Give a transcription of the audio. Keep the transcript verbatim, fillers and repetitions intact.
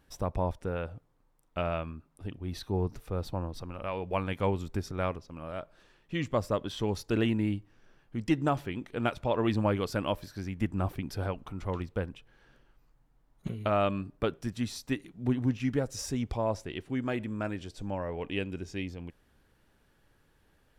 stop after um, I think we scored the first one or something like that. Or one of their goals was disallowed or something like that. Huge bust up. We saw Stellini, who did nothing, and that's part of the reason why he got sent off is because he did nothing to help control his bench. Mm. Um, but did you st- w- would you be able to see past it if we made him manager tomorrow or at the end of the season?